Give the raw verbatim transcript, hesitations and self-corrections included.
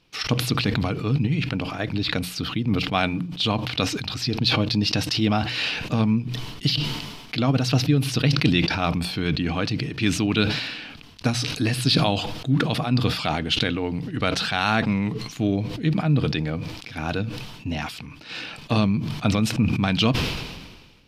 Stopp zu klicken, weil, oh, nee, ich bin doch eigentlich ganz zufrieden mit meinem Job, das interessiert mich heute nicht, das Thema. Ähm, ich glaube, das, was wir uns zurechtgelegt haben für die heutige Episode, das lässt sich auch gut auf andere Fragestellungen übertragen, wo eben andere Dinge gerade nerven. Ähm, ansonsten mein Job.